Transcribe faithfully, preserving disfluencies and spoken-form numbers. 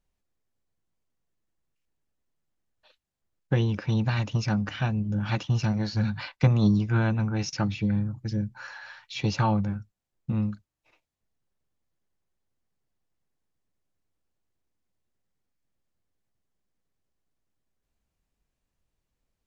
可以可以，那还挺想看的，还挺想就是跟你一个那个小学或者学校的。嗯。